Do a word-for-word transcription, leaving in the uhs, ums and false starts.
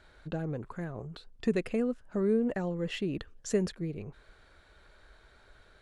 diamond crowns. To the Caliph Harun al-Rashid sends greeting.